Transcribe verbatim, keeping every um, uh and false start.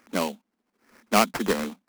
No, not today.